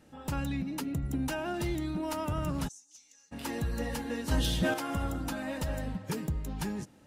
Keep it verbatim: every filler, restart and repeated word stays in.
Kelele za shangwe